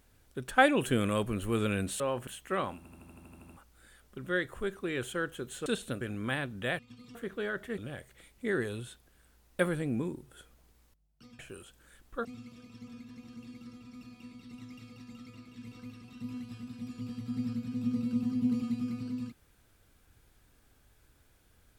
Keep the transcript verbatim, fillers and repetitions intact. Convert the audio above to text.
The title tune opens with an insolvent strum, but very quickly asserts its consistent in mad dash, perfectly articulate neck. Here is Everything Moves. Perfect.